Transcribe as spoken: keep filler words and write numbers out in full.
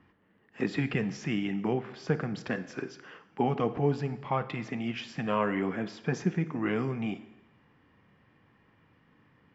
As you can see, in both circumstances, both opposing parties in each scenario have specific real needs.